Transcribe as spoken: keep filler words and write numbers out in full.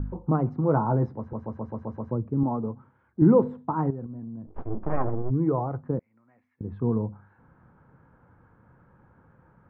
Miles Morales, in qualche modo lo Spider-Man entrare in New York e non essere solo